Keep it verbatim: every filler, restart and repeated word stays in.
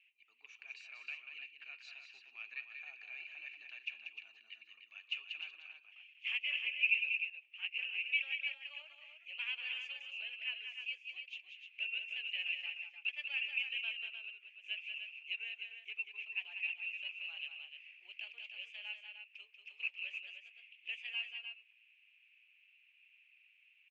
የበጎ ፍቃድ ስራው ላይ የነቃ ተሳትፎ በማድረግ ሀገራዊ ኃላፊነታቸው መወጣት እንደሚኖርባቸው ተናግረዋል። ሀገር ለሚገነቡ ሀገር ለሚረከብ ከሆነ የማህበረሰቡ መልካም እሴቶች በመቅሰም ደረጃ በተግባር የሚለማመዱበት ዘርፍ የበጎ ፍቃድ አገልግሎት ዘርፍ ማለት ነው። ወጣቶች ለሰላም ትኩረት መስጠት ለሰላም